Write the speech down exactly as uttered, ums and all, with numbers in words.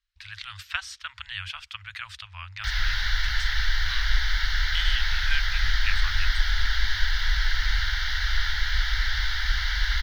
till ett rumfesten på nyårsafton brukar ofta vara en ganska ur min erfarenhet.